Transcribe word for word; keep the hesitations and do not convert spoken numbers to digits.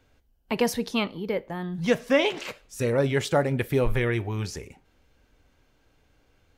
I guess we can't eat it then. You think? Sarah, you're starting to feel very woozy.